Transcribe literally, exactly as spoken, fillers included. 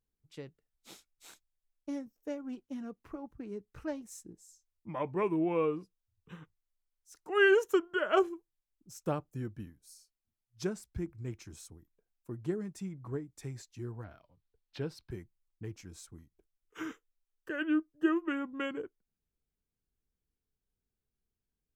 in very inappropriate places. My brother was squeezed to death. Stop the abuse. Just pick Nature's Sweet. For guaranteed great taste year-round, just pick Nature's Sweet. Can you give me a minute?